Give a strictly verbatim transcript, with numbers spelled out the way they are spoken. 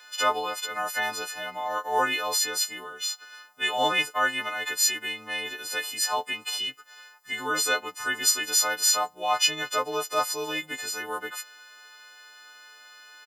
Doublelift and our fans of him are already L C S viewers. The only argument I could see being made is that he's helping keep viewers that would previously decide to stop watching if Doublelift left the league because they were a big